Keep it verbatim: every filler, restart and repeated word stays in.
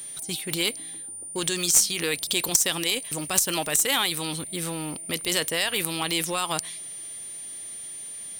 particulier au domicile qui est concerné. Ils vont pas seulement passer, hein, ils vont, ils vont mettre pied à terre, ils vont aller voir